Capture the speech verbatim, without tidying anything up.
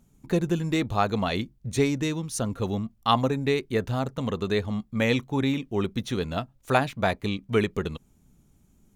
കരുതലിന്റെ ഭാഗമായി ജയ്ദേവും സംഘവും അമറിന്റെ യഥാർത്ഥ മൃതദേഹം മേൽക്കൂരയിൽ ഒളിപ്പിച്ചുവെന്ന് ഫ്ലാഷ്ബാക്കിൽ വെളിപ്പെടുന്നു.